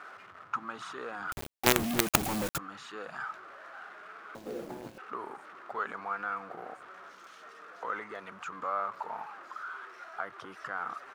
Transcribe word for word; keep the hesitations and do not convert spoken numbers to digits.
tumeshare, ujue tu kwamba tumeshare. Do kweli mwanangu, Oliga ni mchumba wako. Hakika